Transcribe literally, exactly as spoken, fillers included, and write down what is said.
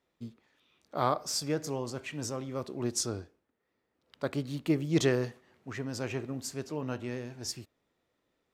a světlo začne zalívat ulice, tak i díky víře můžeme zažehnout světlo naděje ve svých